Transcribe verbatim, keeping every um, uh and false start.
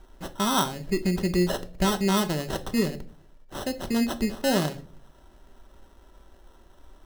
pause to introduce Scott Nava to it six months before.